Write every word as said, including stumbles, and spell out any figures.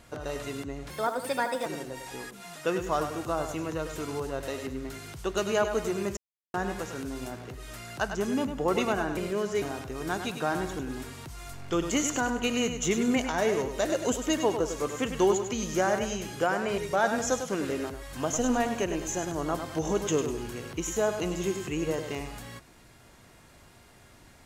आता है जिम में तो आप उससे बातें करने लगते हो, कभी फालतू का हंसी मजाक शुरू हो जाता है जिम में, तो कभी आपको जिम में गाने पसंद नहीं आते, आप जिम में बॉडी बनाने म्यूजिक आते हो ना कि गाने सुनने। तो जिस काम के लिए जिम में आए हो पहले उस पर फोकस करो, फिर दोस्ती यारी गाने बाद में सब सुन लेना। मसल माइंड कनेक्शन होना बहुत जरूरी है, इससे आप इंजरी फ्री रहते हैं।